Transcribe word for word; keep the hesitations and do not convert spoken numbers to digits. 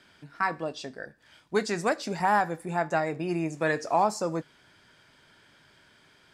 high blood sugar, which is what you have if you have diabetes, but it's also with